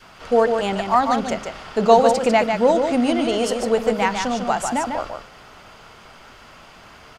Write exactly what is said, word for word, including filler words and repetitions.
in Arlington. The goal was to connect rural communities with the national bus network.